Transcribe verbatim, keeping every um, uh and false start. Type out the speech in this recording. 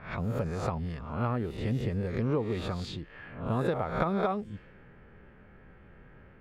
糖粉在上面啊，让它有甜甜的跟肉桂香气，然后再把刚刚